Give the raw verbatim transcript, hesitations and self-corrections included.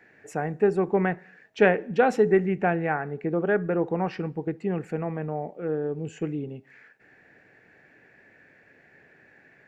inteso come, cioè già se degli italiani che dovrebbero conoscere un pochettino il fenomeno eh, Mussolini